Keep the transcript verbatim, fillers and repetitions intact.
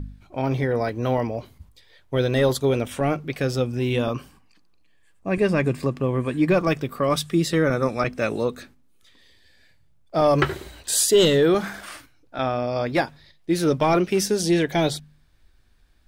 on here like normal, where the nails go in the front because of the, uh, well, I guess I could flip it over, but you got like the cross piece here, and I don't like that look. Um, so, uh, yeah, these are the bottom pieces. These are kind of